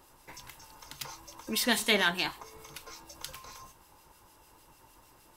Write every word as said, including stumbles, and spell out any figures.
I'm just going to stay down here.